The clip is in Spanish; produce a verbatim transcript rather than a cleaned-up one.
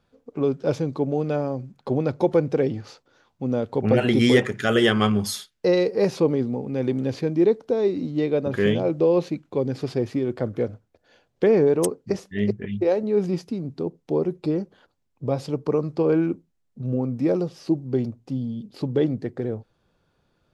Lo hacen como una, como una copa entre ellos, una copa Una tipo liguilla de... que acá le llamamos. Eh, eso mismo, una eliminación directa y llegan al Ok, final dos y con eso se decide el campeón. Pero es- ok, ok. este año es distinto porque va a ser pronto el Mundial sub veinte, sub veinte creo.